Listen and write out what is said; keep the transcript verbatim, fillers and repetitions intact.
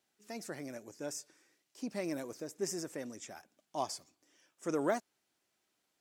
Thanks for hanging out with us. Keep hanging out with us. This is a family chat. Awesome. For the rest